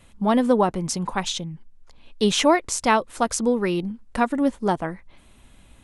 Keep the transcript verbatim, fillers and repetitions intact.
one of the weapons in question. A short, stout, flexible reed, covered with leather,